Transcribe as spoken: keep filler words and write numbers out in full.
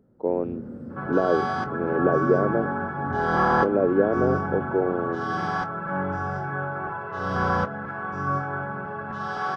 con la, eh, la diana, con la diana o con